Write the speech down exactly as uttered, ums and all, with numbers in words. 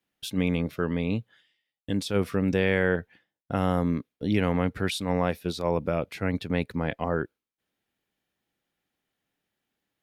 meaning for me. And so from there, um, you know, my personal life is all about trying to make my art